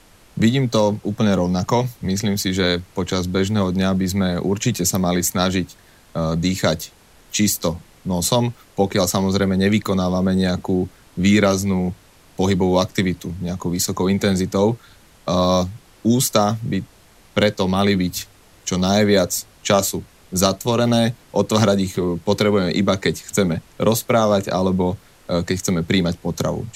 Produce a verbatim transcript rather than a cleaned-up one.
Vidím to úplne rovnako. Myslím si, že počas bežného dňa by sme určite sa mali snažiť uh, dýchať čisto nosom, pokiaľ samozrejme nevykonávame nejakú výraznú pohybovú aktivitu, nejakou vysokou intenzitou. Uh, ústa by preto mali byť čo najviac času zatvorené. Otvárať ich potrebujeme iba keď chceme rozprávať alebo uh, keď chceme príjmať potravu.